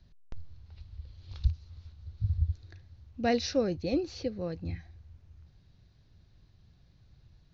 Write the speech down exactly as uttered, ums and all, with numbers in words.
большой день сегодня